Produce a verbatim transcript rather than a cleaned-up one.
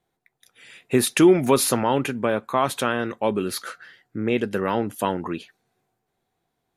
His tomb was surmounted by a cast-iron obelisk made at the Round Foundry.